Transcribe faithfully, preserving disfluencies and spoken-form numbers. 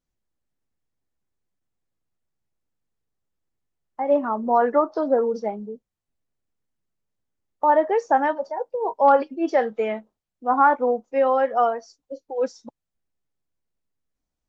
अरे हाँ, mall road तो जरूर जाएंगे। और अगर समय बचा तो ओली भी चलते हैं। वहाँ रोपवे और स्पोर्ट्स।